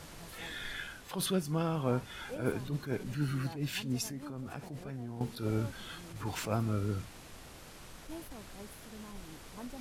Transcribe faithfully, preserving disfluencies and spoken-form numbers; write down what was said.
Françoise Marr, euh, euh, donc euh, vous, vous définissez comme accompagnante euh, pour femmes. Euh,